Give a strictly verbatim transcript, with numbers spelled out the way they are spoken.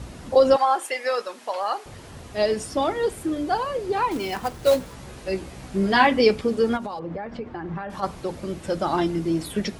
O zaman seviyordum falan. Eee, sonrasında yani hot dog, eee, nerede yapıldığına bağlı. Gerçekten her hot dog'un tadı aynı değil. Sucuk